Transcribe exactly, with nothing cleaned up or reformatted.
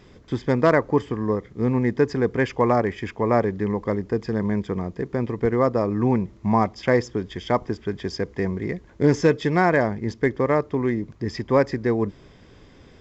Suspendarea cursurilor în unitățile preșcolare și școlare din localitățile menționate pentru perioada luni, marți, șaisprezece șaptesprezece septembrie, însărcinarea Inspectoratului de Situații de Urgență